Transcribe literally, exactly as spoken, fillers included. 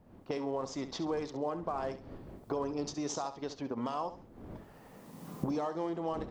Okay, we want to see it two ways. One, by going into the esophagus through the mouth. We are going to want to